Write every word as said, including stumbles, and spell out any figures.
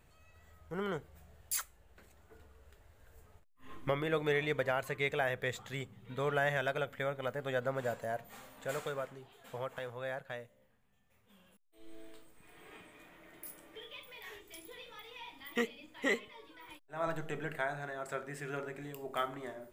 Manu Manu mummy लोग मेरे लिए बाजार से केक लाए हैं, पेस्ट्री दो लाए हैं, अलग अलग फ्लेवर का लाते हैं तो ज़्यादा मज़ा आता है यार। चलो कोई बात नहीं, बहुत टाइम हो गया यार खाए। वाला जो टेबलेट खाया था ना यार सर्दी सिर दर्द के लिए, वो काम नहीं आया।